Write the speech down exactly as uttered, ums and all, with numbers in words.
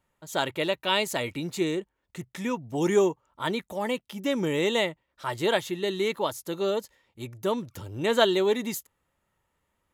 सारकेल्या कांय सायटींचेर कितल्यो बऱ्यो आनी कोणें कितें मेळयलें हाचेर आशिल्ले लेख वाचतकच एकदम धन्य जाल्लेवरी दिसता.